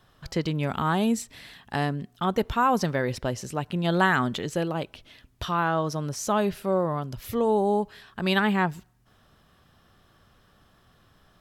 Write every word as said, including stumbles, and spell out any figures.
in your eyes? Um, are there piles in various places? Like in your lounge, is there like piles on the sofa or on the floor? I mean, I have